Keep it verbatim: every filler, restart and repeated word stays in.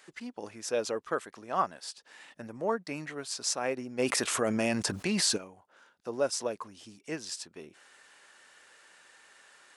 The people, he says, are perfectly honest, and the more dangerous society makes it for a man to be so, the less likely he is to be.